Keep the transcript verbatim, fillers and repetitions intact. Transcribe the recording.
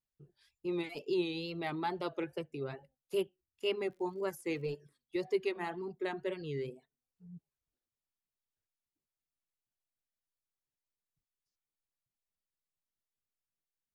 y me, y me han mandado por el festival. ¿Qué, qué me pongo a hacer? Ve? Yo estoy que me armo un plan, pero ni idea.